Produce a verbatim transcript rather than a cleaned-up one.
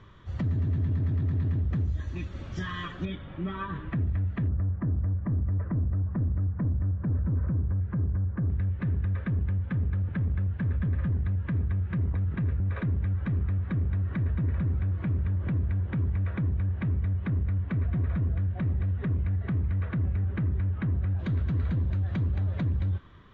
Sakit mah.